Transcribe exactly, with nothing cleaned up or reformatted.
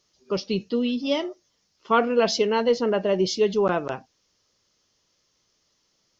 constituïen fonts relacionades amb la tradició jueva.